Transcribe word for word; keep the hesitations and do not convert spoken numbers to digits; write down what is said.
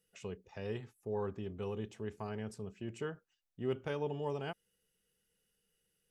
actually pay for the ability to refinance in the future, you would pay a little more than average.